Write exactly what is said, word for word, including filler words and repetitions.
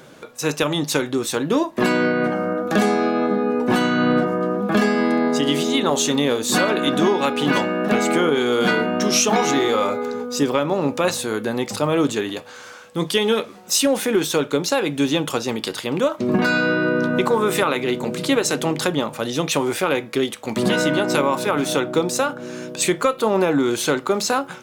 Ça se termine sol do sol do. C'est difficile d'enchaîner euh, sol et do rapidement parce que euh, tout change et euh, c'est vraiment on passe d'un extrême à l'autre, j'allais dire. Donc il y a une, si on fait le sol comme ça avec deuxième, troisième et quatrième doigt et qu'on veut faire la grille compliquée, bah, ça tombe très bien. Enfin disons que si on veut faire la grille compliquée, c'est bien de savoir faire le sol comme ça parce que quand on a le sol comme ça,